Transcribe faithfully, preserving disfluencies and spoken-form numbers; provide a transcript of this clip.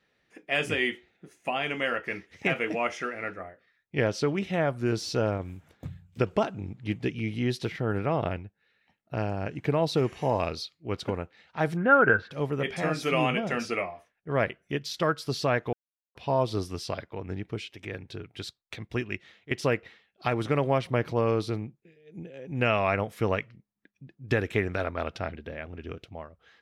as a fine American, have a washer and a dryer. Yeah, so we have this, um, the button you, that you use to turn it on. Uh, you can also pause what's going on. I've noticed over the it past turns it on, months, it turns it off. Right. It starts the cycle, pauses the cycle, and then you push it again to just completely. It's like I was going to wash my clothes, and no, I don't feel like dedicating that amount of time today. I'm going to do it tomorrow.